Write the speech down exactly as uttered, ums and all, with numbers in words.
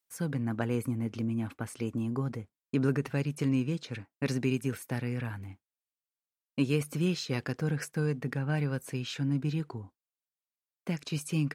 особенно болезненной для меня в последние годы, и благотворительный вечер разбередил старые раны. Есть вещи, о которых стоит договариваться еще на берегу. Так частенько